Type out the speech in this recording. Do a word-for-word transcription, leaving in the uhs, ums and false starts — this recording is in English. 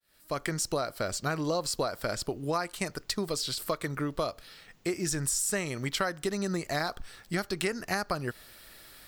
Fucking Splatfest. And I love Splatfest, but why can't the two of us just fucking group up? It is insane. We tried getting in the app. You have to get an app on your